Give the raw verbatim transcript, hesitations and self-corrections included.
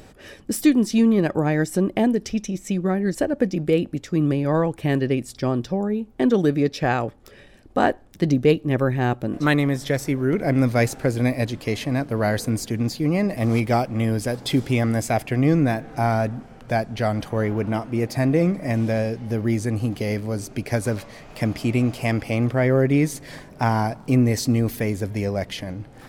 The Students' Union at Ryerson and the T T C Riders set up a debate between mayoral candidates John Tory and Olivia Chow. But the debate never happened. My name is Jesse Root. I'm the Vice President of Education at the Ryerson Students' Union, and we got news at two p.m. this afternoon that uh, that John Tory would not be attending, and the, the reason he gave was because of competing campaign priorities uh, in this new phase of the election.